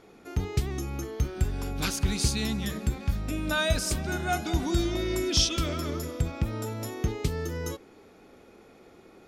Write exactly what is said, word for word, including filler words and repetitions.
Воскресенье на эстраду вышел,